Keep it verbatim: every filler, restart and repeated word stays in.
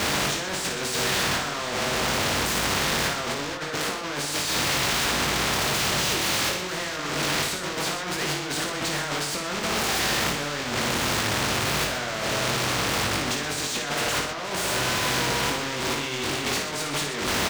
Genesis, how, how the Lord had promised Abraham several times that he was going to have a son. You know, in, uh, in Genesis chapter twelve, when he, he, he tells him to